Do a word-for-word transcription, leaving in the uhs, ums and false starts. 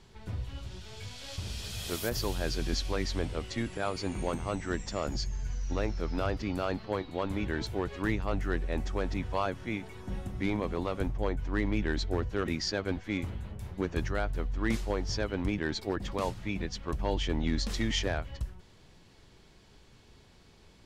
The vessel has a displacement of two thousand one hundred tons, length of ninety-nine point one meters or three hundred twenty-five feet, beam of eleven point three meters or thirty-seven feet, with a draft of three point seven meters or twelve feet. Its propulsion used two shaft.